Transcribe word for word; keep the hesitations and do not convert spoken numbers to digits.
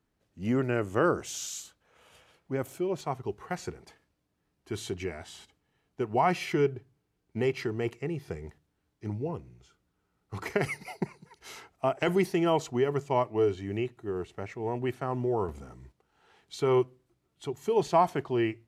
universe. We have philosophical precedent to suggest that why should nature make anything in ones, okay? uh, everything else we ever thought was unique or special, and we found more of them. So, so philosophically,